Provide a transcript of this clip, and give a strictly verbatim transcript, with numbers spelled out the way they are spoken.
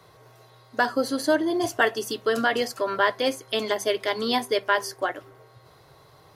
Bajo sus órdenes participó en varios combates en las cercanías de Pátzcuaro.